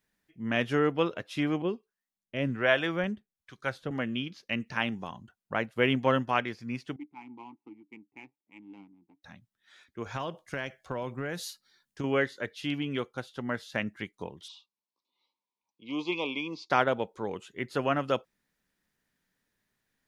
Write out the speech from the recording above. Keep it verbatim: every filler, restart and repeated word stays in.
measurable, achievable, and relevant to customer needs and time bound, right? Very important part is it needs to be time bound so you can test and learn at the time to help track progress towards achieving your customer centric goals. Using a lean startup approach, it's a, one of the